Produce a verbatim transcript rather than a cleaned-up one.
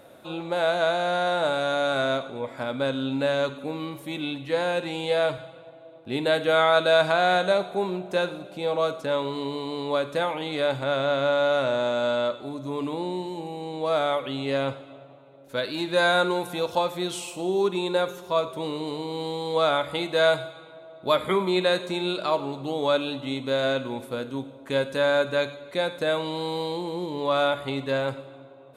الماء حملناكم في الجارية لنجعلها لكم تذكرة وتعيها أذن واعية فإذا نفخ في الصور نفخة واحدة وحملت الأرض والجبال فدكتا دكة واحدة